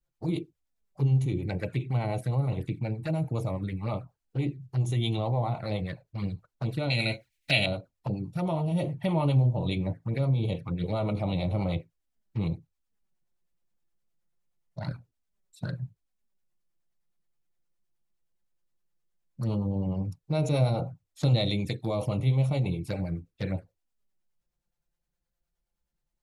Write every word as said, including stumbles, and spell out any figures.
อุ้ยคุณถือหนังกระติกมาแสดงว่าหนังกระติกมันก็น่ากลัวสำหรับลิงแล้วเฮ้ยมันจะยิงเราเปล่าวะอะไรเงี้ยอืมผมเชื่ออย่างนั้นนะแต่ผมถ้ามองให้ให้มองในมุมของลิงนะมันก็มีเหตุผลอยู่ว่ามันทำอย่างนั้นทำไมอืมอ่าใช่อืมน่าจะส่วนใหญ่ลิงจะกลัวคนที่ไม่ค่อยหนีจากมันใช่ไหม